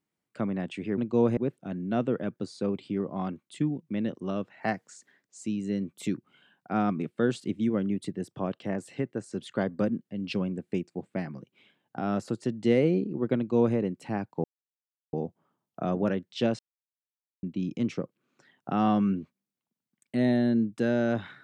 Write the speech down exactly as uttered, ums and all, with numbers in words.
coming at you here. I'm going to go ahead with another episode here on two minute Love Hacks Season two. Um, first, if you are new to this podcast, hit the subscribe button and join the faithful family. Uh, so today, we're going to go ahead and tackle uh, what I just the intro. Um, and uh,